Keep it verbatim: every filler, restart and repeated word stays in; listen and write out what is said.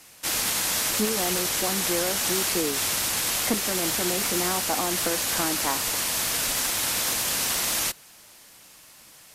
U M H one zero three two. Confirm information Alpha on first contact.